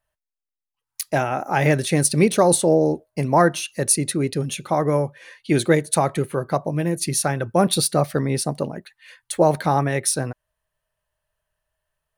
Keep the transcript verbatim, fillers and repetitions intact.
Uh, I had the chance to meet Charles Soule in March at C two E two in Chicago. He was great to talk to for a couple minutes. He signed a bunch of stuff for me, something like twelve comics and